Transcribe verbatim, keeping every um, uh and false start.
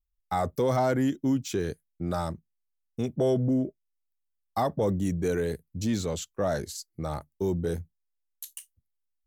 atụgharị uche na mkpọgbu akpọgidere Jizọs Kraịst na obe.